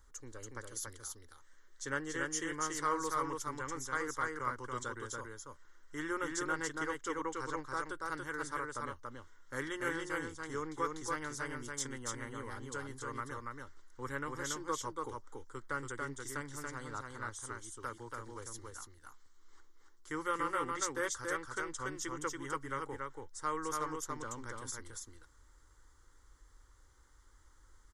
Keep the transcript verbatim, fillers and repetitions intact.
총장이 밝혔습니다. 지난 일 일 취임한 사울로 사무총장은 사 일 발표한 보도자료에서 인류는 지난해 기록적으로 가장 따뜻한 해를 살았다며 엘니뇨 현상이 기온과 기상현상에 미치는 영향이 완전히 드러나면 올해는 훨씬 더 덥고 극단적인 기상현상이 나타날 수 있다고 경고했습니다. 기후변화는 우리 시대의 가장 큰 전지구적 위협이라고 사울로 사무총장은 밝혔습니다.